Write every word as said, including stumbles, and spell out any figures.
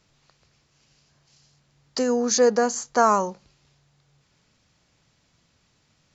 ты уже достал